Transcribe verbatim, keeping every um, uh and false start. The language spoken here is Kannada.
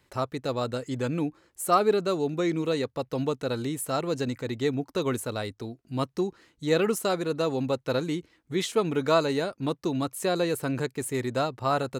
ಸ್ಥಾಪಿತವಾದ ಇದನ್ನು ಸಾವಿರದ ಒಂಬೈನೂರ ಎಪ್ಪತ್ತೊಂಬತ್ತರಲ್ಲಿ ಸಾರ್ವಜನಿಕರಿಗೆ ಮುಕ್ತಗೊಳಿಸಲಾಯಿತು ಮತ್ತು ಎರಡು ಸಾವಿರದ ಒಂಬತ್ತರಲ್ಲಿ ವಿಶ್ವ ಮೃಗಾಲಯ ಮತ್ತು ಮತ್ಸ್ಯಾಲಯ ಸಂಘಕ್ಕೆ ಸೇರಿದ ಭಾರತ